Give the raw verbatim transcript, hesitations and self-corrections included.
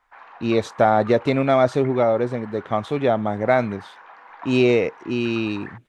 y está, ya tiene una base de jugadores de, de console ya más grandes. Y, y